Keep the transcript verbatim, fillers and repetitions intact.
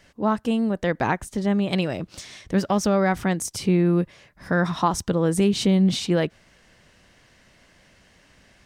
walking with their backs to Demi. Anyway, there's also a reference to her hospitalization. She like